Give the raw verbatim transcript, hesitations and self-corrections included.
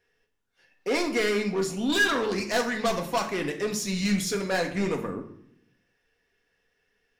Endgame was literally every motherfucker in the M C U cinematic universe.